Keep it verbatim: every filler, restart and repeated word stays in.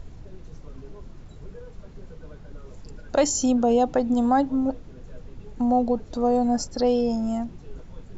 спасибо я поднимать могут твое настроение